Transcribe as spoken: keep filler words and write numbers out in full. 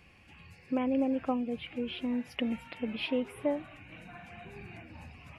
Many many congratulations to Mister Abhishek sir.